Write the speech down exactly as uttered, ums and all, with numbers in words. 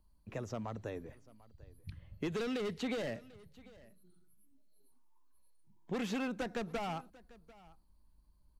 ಕೆಲಸ ಮಾಡ್ತಾ ಇದೆ. ಇದರಲ್ಲಿ ಹೆಚ್ಚಿಗೆ ಪುರುಷರಿರ್ತಕ್ಕಂಥ